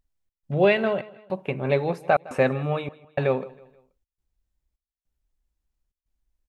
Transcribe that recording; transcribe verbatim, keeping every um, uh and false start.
bueno, o que no le gusta, o ser muy malo.